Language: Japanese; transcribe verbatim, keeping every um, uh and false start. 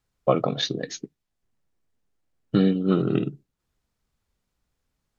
あるかもしれないですね。うんうんうん。